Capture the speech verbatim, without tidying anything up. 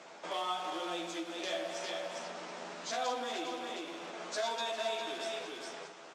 Related guests. Tell me, tell their neighbours,